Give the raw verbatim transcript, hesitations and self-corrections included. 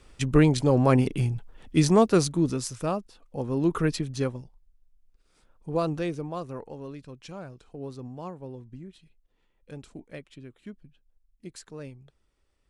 which brings no money in, is not as good as that of a lucrative devil. One day the mother of a little child, who was a marvel of beauty, and who acted a Cupid, exclaimed,